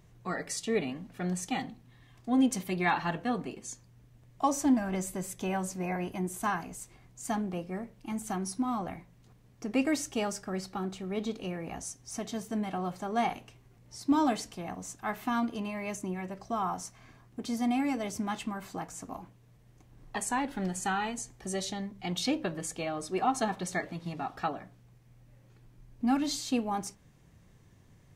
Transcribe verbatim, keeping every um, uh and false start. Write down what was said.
or extruding, from the skin. We'll need to figure out how to build these. Also notice the scales vary in size, some bigger and some smaller. The bigger scales correspond to rigid areas, such as the middle of the leg. Smaller scales are found in areas near the claws, which is an area that is much more flexible. Aside from the size, position, and shape of the scales, we also have to start thinking about color. Notice she wants